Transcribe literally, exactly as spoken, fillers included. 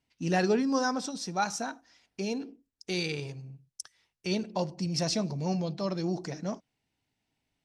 Y el algoritmo de Amazon se basa en, eh, en optimización, como un motor de búsqueda, ¿no?